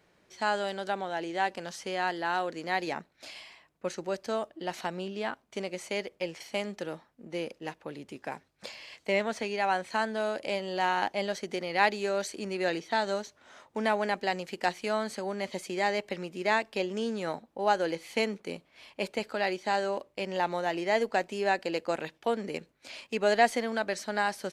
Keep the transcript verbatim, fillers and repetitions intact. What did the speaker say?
en otra modalidad que no sea la ordinaria. Por supuesto, la familia tiene que ser el centro de las políticas. Debemos seguir avanzando en, la, en los itinerarios individualizados. Una buena planificación según necesidades permitirá que el niño o adolescente esté escolarizado en la modalidad educativa que le corresponde y podrá ser una persona social